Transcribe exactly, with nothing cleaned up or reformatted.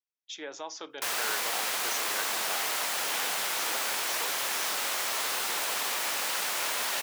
She has also been heard on This American Life.